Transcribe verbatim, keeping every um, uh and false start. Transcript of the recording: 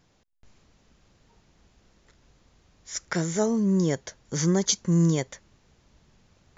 сказал нет значит нет